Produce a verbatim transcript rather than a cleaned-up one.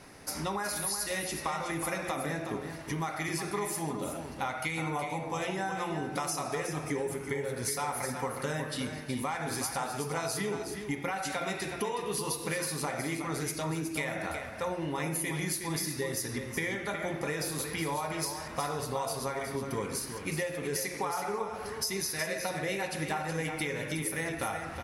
não é suficiente para o enfrentamento de uma crise profunda. A quem não acompanha não está sabendo que houve perda de safra importante em vários estados do Brasil e praticamente todos os preços agrícolas estão em queda. Então, uma infeliz coincidência de perda com preços piores para os nossos agricultores. E dentro desse quadro se insere também a atividade leiteira, que enfrenta